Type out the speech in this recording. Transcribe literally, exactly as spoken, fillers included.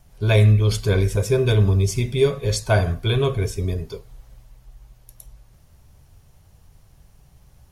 La industrialización del municipio está en pleno crecimiento.